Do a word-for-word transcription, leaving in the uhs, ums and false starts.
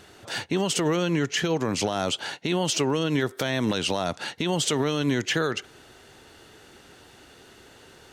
He wants to ruin your children's lives. He wants to ruin your family's life. He wants to ruin your church.